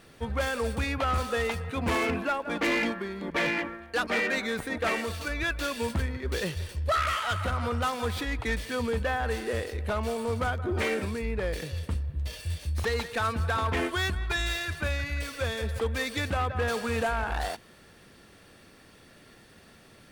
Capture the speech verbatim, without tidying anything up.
Around we round they come on, love me to you, baby. Like my biggest thing, I'm gonna swing it to my baby. Wow! Come along and shake it to me, daddy, yeah. Come on and rock it with me, there. Say, come down with me, baby. So big it up there with I.